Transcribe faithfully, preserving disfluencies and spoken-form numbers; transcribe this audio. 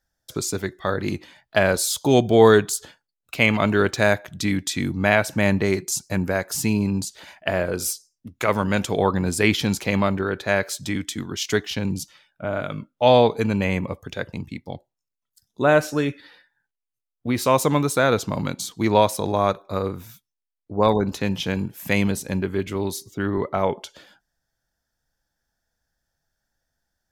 specific party as school boards came under attack due to mask mandates and vaccines, as governmental organizations came under attacks due to restrictions, um, all in the name of protecting people. Lastly, we saw some of the saddest moments. We lost a lot of well-intentioned, famous individuals throughout